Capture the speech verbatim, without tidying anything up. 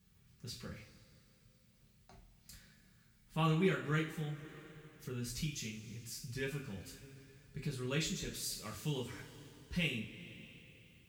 Let's pray. Father, we are grateful for this teaching. It's difficult because relationships are full of pain.